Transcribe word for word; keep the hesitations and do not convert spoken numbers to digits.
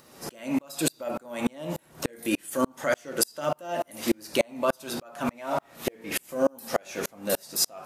gangbusters about going in, there'd be firm pressure to stop that, and if he was gangbusters about coming out, there'd be firm pressure from this to stop